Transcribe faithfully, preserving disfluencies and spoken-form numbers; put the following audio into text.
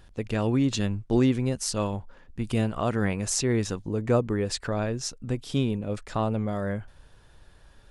The Galwegian, believing it so, began uttering a series of lugubrious cries, the keen of Connemara.